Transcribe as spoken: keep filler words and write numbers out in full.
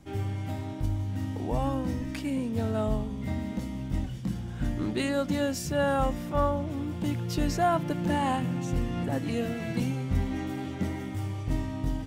walking alone. Build your cell phone pictures of the past that you'll be.